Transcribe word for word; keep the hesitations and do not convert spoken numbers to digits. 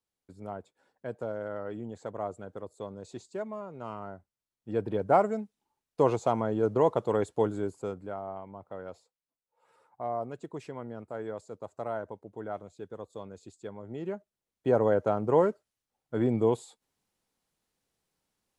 знать. Это Unix-образная операционная система на ядре Darwin. То же самое ядро, которое используется для macOS. На текущий момент iOS — это вторая по популярности операционная система в мире. Первая — это Android, Windows